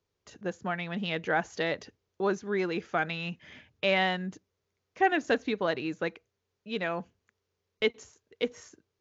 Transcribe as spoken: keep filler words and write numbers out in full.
this morning when he addressed it was really funny and kind of sets people at ease. Like, you know, it's it's